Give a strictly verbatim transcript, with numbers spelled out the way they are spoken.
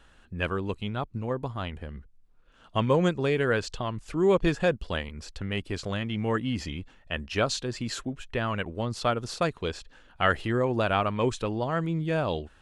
never looking up nor behind him. A moment later, as Tom threw up his headplanes to make his landing more easy, and just as he swooped down at one side of the cyclist, our hero let out a most alarming yell.